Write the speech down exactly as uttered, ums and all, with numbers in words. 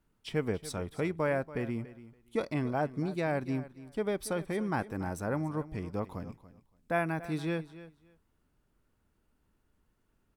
چه وبسایت هایی باید بریم یا انقدر میگردیم که وبسایت های مد نظرمون رو پیدا کنیم. در نتیجه